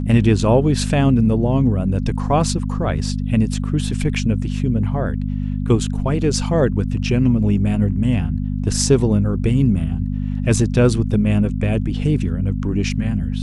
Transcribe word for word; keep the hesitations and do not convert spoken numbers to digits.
and it is always found in the long run that the cross of Christ and its crucifixion of the human heart goes quite as hard with the gentlemanly mannered man, the civil and urbane man, as it does with the man of bad behavior and of brutish manners.